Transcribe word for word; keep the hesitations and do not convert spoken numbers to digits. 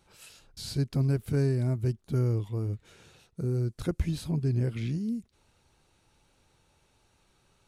C'est en effet un vecteur euh, euh, très puissant d'énergie.